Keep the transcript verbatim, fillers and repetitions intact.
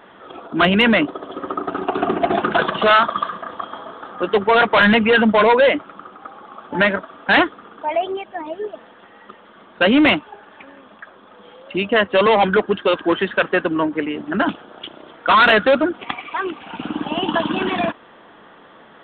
महीने में? अच्छा, तो तुमको अगर पढ़ने दिया तुम पढ़ोगे? मैं हैं? पढ़ेंगे तो है ही। सही में? ठीक है, चलो हम लोग कुछ कोशिश करते हैं तुम लोगों के लिए, है ना? कहाँ रहते हो तुम? हम यही बगिया में रहते।